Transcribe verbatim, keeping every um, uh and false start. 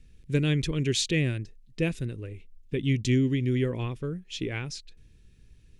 Then I'm to understand, definitely, that you do renew your offer? She asked.